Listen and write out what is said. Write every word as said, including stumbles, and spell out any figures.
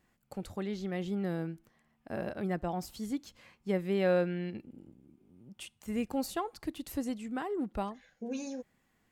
contrôler, j'imagine, euh, euh, une apparence physique. Il y avait... Euh, tu étais consciente que tu te faisais du mal ou pas ? Oui,